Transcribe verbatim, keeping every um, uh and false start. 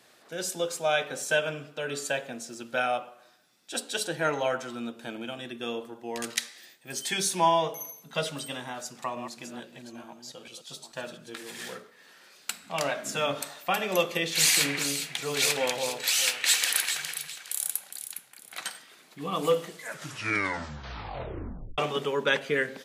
This looks like a seven thirty-seconds is about just, just a hair larger than the pin. We don't need to go overboard. If it's too small, the customer's going to have some problems getting it in and out. So just, just a tad of jiggle will work. Alright, so finding a location to drill your hole. You want to look at the bottom of the door back here.